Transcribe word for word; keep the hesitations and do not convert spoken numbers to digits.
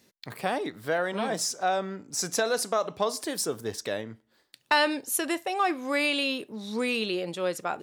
Okay, very nice. Um, so tell us about the positives of this game. Um, so the thing I really, really enjoyed about